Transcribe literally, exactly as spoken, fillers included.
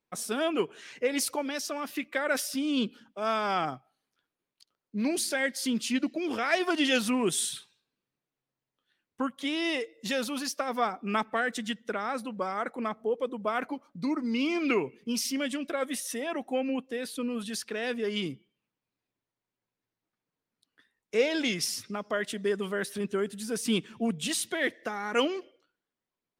passando, eles começam a ficar assim, ah, num certo sentido, com raiva de Jesus. Porque Jesus estava na parte de trás do barco, na popa do barco, dormindo em cima de um travesseiro, como o texto nos descreve aí. Eles, na parte B do verso trinta e oito, diz assim, o despertaram